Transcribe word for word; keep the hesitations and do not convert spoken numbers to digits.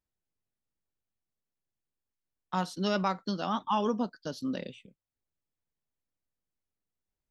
Aslında ve baktığın zaman Avrupa kıtasında yaşıyor.